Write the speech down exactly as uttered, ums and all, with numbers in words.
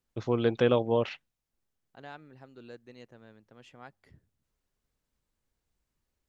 الفل، انت ايه الاخبار؟ انا يا عم الحمد لله الدنيا تمام. انت ماشي معاك؟